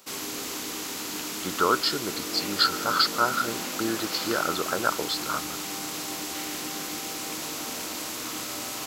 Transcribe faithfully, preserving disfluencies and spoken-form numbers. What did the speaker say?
Die deutsche medizinische Fachsprache bildet hier also eine Ausnahme.